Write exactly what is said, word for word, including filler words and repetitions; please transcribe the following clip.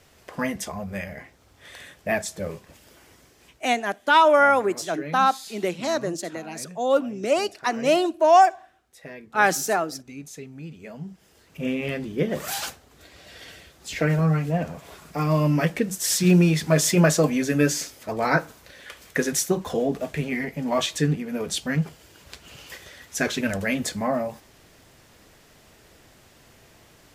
print on there. That's dope. And a tower which is on top in the heavens, and let us all make a name for ourselves. Indeed say medium. And yeah, let's try it on right now. Um, I could see me, I see myself using this a lot because it's still cold up here in Washington, even though it's spring. It's actually going to rain tomorrow.